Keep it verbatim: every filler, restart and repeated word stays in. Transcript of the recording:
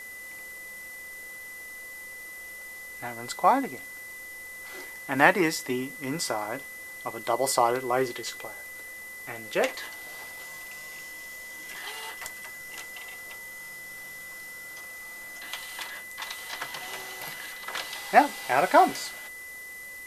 Now it runs quiet again. And that is the inside of a double-sided Laserdisc player. And eject. Now, out it comes.